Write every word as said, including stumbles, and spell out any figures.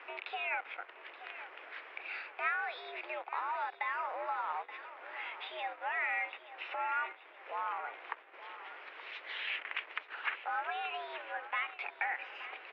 careful. Now if you all about love, he learned from Wally. But we leave back to Earth.